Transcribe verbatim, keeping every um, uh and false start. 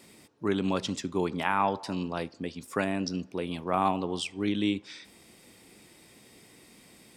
really much into going out and like making friends and playing around. I was really